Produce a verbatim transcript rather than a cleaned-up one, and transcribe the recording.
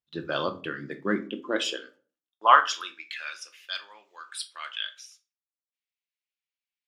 developed during the Great Depression, largely because of federal works projects.